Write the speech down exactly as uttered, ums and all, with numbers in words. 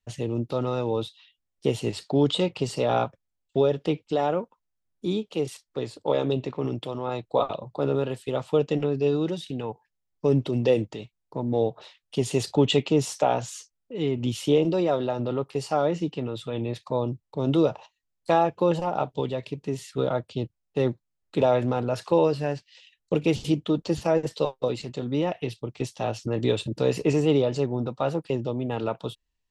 hacer un tono de voz que se escuche, que sea fuerte y claro y que es, pues, obviamente con un tono adecuado. Cuando me refiero a fuerte no es de duro, sino contundente, como que se escuche que estás eh, diciendo y hablando lo que sabes y que no suenes con, con duda. Cada cosa apoya a que te, su- a que te grabes más las cosas, porque si tú te sabes todo y se te olvida es porque estás nervioso. Entonces, ese sería el segundo paso, que es dominar la postura.